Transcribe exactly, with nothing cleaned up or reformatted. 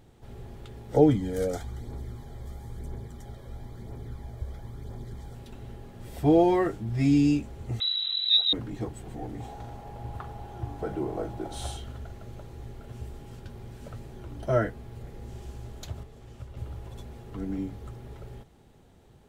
Oh yeah. For the... It would be helpful for me if I do it like this. Alright. Let me